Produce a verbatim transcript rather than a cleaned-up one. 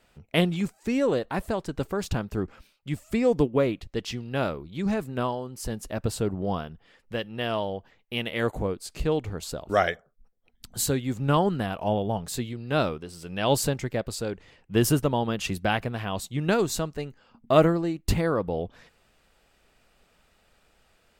And you feel it. I felt it the first time through. You feel the weight that you know. You have known since episode one that Nell, in air quotes, killed herself. Right. So you've known that all along. So you know this is a Nell-centric episode. This is the moment she's back in the house. You know something utterly terrible